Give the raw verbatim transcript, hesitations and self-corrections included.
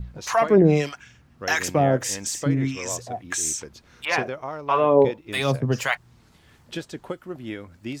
A proper name, right Xbox and Series will also X. Be aphids. Yeah, so there are a lot although of good they also retract. Just a quick review. These